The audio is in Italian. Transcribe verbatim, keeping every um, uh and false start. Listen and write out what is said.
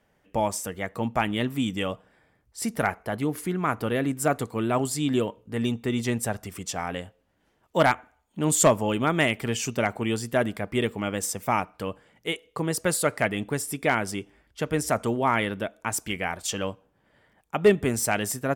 Post che accompagna il video. Si tratta di un filmato realizzato con l'ausilio dell'intelligenza artificiale. Ora, non so voi, ma a me è cresciuta la curiosità di capire come avesse fatto e, come spesso accade in questi casi, ci ha pensato Wired a spiegarcelo. A ben pensare si tratta